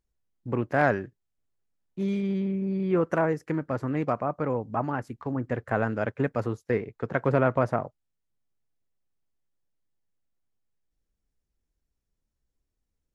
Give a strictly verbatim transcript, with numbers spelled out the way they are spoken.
brutal. Y otra vez que me pasó a mi papá, pero vamos así como intercalando. A ver qué le pasó a usted. ¿Qué otra cosa le ha pasado?